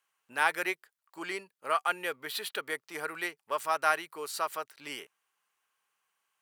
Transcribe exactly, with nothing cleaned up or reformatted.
नागरिक, कुलीन र अन्य विशिष्ट व्यक्तिहरूले वफादारीको शपथ लिए।